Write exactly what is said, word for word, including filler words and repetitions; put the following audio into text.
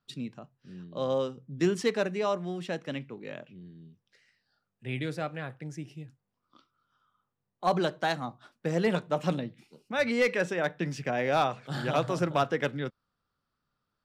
कुछ नहीं था, uh, दिल से कर दिया और वो शायद कनेक्ट हो गया यार। रेडियो से आपने एक्टिंग सीखी है? अब लगता है हाँ, पहले लगता था नहीं, मैं ये कैसे एक्टिंग सिखाएगा, यहाँ तो सिर्फ बातें करनी होती।